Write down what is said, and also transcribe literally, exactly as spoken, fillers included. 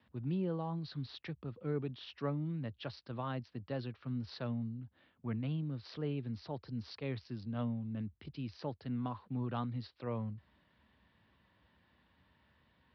with me along some strip of herbage strown that just divides the desert from the sown, where name of slave and sultan scarce is known, and pity Sultan Mahmud on his throne.